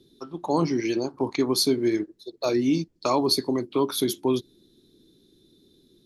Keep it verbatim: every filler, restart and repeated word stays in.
do cônjuge, né? Porque você vê, você tá aí e tal, você comentou que seu esposo